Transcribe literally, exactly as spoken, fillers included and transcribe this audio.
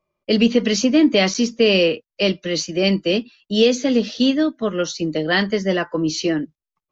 El vicepresidente asiste el presidente y es elegido por los integrantes de la comisión.